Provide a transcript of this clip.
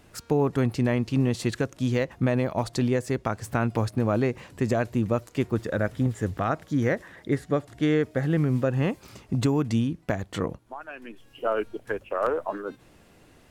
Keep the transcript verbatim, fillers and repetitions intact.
Expo twenty nineteen में शिरकत की है। मैंने ऑस्ट्रेलिया से पाकिस्तान पहुंचने वाले तिजारती वफ्द के कुछ अरकान से बात की है। इस वफ्द के पहले मेंबर हैं जो D petro. My name is Joe DiPetro. I'm the